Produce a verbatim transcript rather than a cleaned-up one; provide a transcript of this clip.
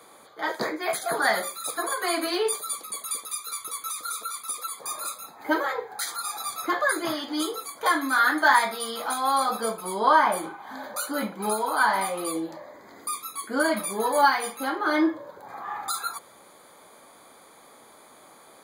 That's ridiculous. Come on, babies. Come on. Come on, baby. Come on, buddy. Oh, good boy. Good boy. Good boy. Come on.